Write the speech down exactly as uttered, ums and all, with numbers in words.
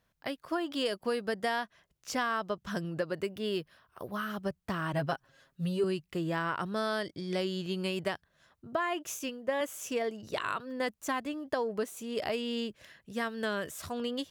ꯑꯩꯈꯣꯏꯒꯤ ꯑꯀꯣꯏꯕꯗ ꯆꯥꯕ ꯐꯪꯗꯕꯗꯒꯤ ꯑꯋꯥꯕ ꯇꯥꯔꯕ ꯃꯤꯑꯣꯏ ꯀꯌꯥ ꯑꯃ ꯂꯩꯔꯤꯉꯩꯗ ꯕꯥꯏꯛꯁꯤꯡꯗ ꯁꯦꯜ ꯌꯥꯝꯅ ꯆꯥꯗꯤꯡ ꯇꯧꯕꯁꯤ ꯑꯩ ꯌꯥꯝꯅ ꯁꯥꯎꯅꯤꯡꯢ꯫